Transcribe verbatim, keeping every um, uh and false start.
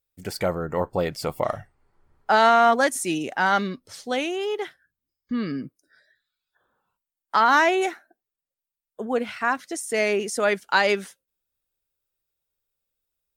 discovered or played so far? Uh, let's see. Um, played. Hmm. I would have to say, so I've, I've,